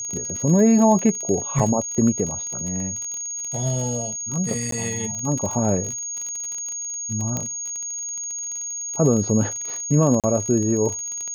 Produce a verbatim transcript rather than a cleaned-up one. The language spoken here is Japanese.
ですね。その映画は結構ハマって見てましたね。ああ、なんだったかえな。なんかはい。まあ、多分その今のあらすじを